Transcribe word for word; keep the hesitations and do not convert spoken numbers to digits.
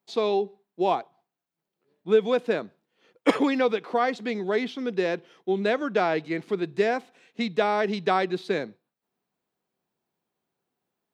also what? Live with him. We know that Christ, being raised from the dead, will never die again. For the death he died, he died to sin.